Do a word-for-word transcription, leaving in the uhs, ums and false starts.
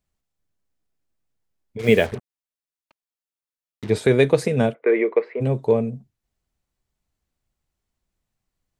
Mira, yo soy de cocinar, pero yo cocino con